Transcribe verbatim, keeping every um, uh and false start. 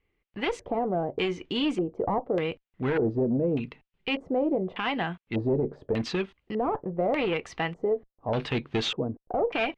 This camera is easy to operate. Where is it made? It's made in China. Is it expensive? Not very expensive. I'll take this one. Okay.